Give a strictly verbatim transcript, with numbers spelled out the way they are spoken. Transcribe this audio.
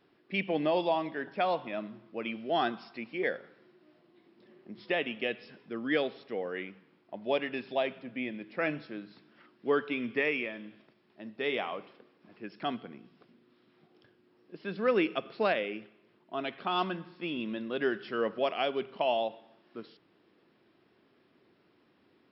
People no longer tell him what he wants to hear. Instead, he gets the real story of what it is like to be in the trenches, working day in and day out at his company. This is really a play on a common theme in literature of what I would call the